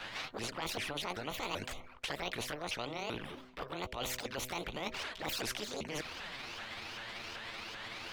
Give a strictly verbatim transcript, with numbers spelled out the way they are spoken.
zgłasza się żaden oferent. Człowiek jest ogłoszony w ogóle polski, dostępny dla wszystkich innych.